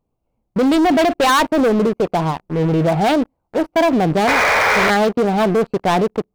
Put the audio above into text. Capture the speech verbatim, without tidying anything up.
बिल्ली ने बड़े प्यार से लोमड़ी से कहा, लोमड़ी बहन उस तरफ मत जाना, सुना है कि वहां दो शिकारी